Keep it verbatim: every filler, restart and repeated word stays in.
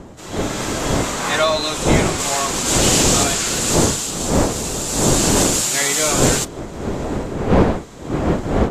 It all looks uniform, but there you go.